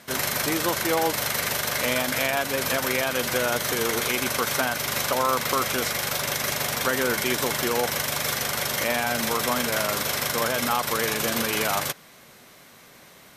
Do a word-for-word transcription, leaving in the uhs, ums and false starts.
diesel fuels, and added, and we added uh, to eighty percent store purchased regular diesel fuel, and we're going to go ahead and operate it in the uh,